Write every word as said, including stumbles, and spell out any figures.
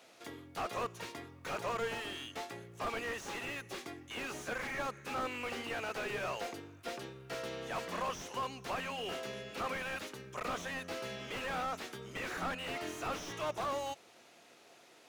А тот, который во мне сидит, изрядно мне надоел. Я в прошлом бою на вылет прожит, меня механик заштопал.